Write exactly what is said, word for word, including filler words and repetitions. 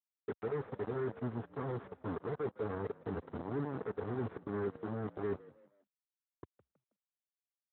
The voice of the Lord Jesus Christ from the Word of God and the communion of the Holy Spirit be with you.